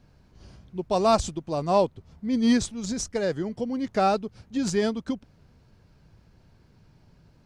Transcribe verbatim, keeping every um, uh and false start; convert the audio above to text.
No Palácio do Planalto, ministros escrevem um comunicado dizendo que o